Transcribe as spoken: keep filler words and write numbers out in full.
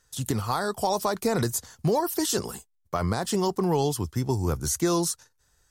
You can hire qualified candidates more efficiently by matching open roles with people who have the skills